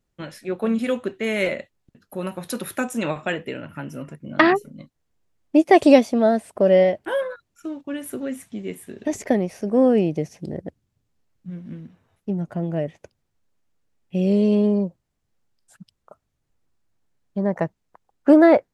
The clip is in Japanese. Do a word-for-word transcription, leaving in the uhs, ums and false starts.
なんです。横に広くて、こうなんかちょっとふたつに分かれてるような感じの滝なんであ、すよね。見た気がします、これ。そう、これすごい好きです。確かにすごいですね。うんうん。今考えると。へえ。え、なんか、国内、